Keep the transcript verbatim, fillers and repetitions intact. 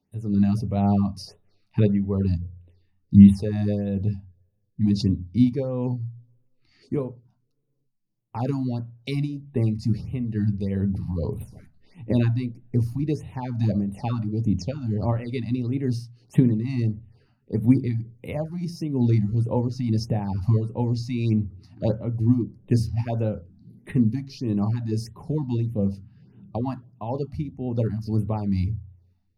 and something else about, how did you word it? You said, you mentioned ego. You know, I don't want anything to hinder their growth. And I think if we just have that mentality with each other, or again, any leaders tuning in, if we, if every single leader who's overseeing a staff, who is overseeing a, a group, just had the conviction or had this core belief of, I want all the people that are influenced by me